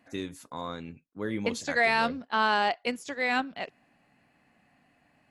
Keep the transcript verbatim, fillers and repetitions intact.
active on? Where are you most Instagram, active, uh, Instagram at